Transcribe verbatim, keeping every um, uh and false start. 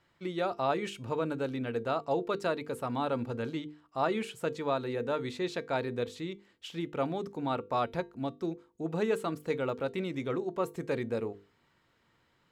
ದಿಲ್ಲಿಯ ಆಯುಷ್ ಭವನದಲ್ಲಿ ನಡೆದ ಔಪಚಾರಿಕ ಸಮಾರಂಭದಲ್ಲಿ ಆಯುಷ್ ಸಚಿವಾಲಯದ ವಿಶೇಷ ಕಾರ್ಯದರ್ಶಿ ಶ್ರೀ ಪ್ರಮೋದ್ ಕುಮಾರ್ ಪಾಠಕ್ ಮತ್ತು ಉಭಯ ಸಂಸ್ಥೆಗಳ ಪ್ರತಿನಿಧಿಗಳು ಉಪಸ್ಥಿತರಿದ್ದರು.